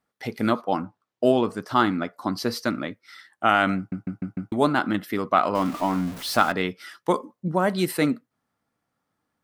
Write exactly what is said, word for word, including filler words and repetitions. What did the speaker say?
picking up on all of the time, like consistently. Um, won that midfield battle on, on Saturday. But why do you think